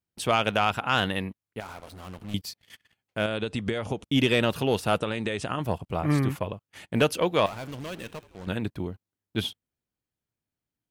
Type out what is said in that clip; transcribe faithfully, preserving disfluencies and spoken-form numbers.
zware dagen aan. En ja, hij was nou nog niet uh, dat die bergop iedereen had gelost. Hij had alleen deze aanval geplaatst, mm. toevallig. En dat is ook wel, hij heeft nog nooit een etappe gewonnen in de Tour. Dus